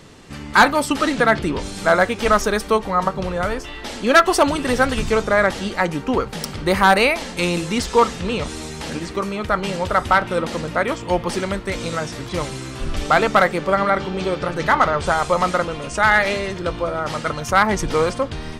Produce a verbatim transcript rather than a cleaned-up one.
Algo súper interactivo. La verdad que quiero hacer esto con ambas comunidades. Y una cosa muy interesante que quiero traer aquí a YouTube. Dejaré el Discord mío. El Discord mío también en otra parte de los comentarios. O posiblemente en la descripción. ¿Vale? Para que puedan hablar conmigo detrás de cámara. O sea, puedan mandarme mensajes. Yo les pueda mandar mensajes y todo esto.